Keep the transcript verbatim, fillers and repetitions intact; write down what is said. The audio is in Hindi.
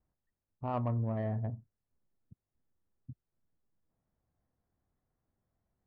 हाँ मंगवाया है।